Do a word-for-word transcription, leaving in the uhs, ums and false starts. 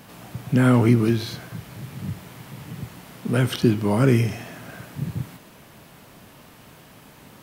Now he was left his body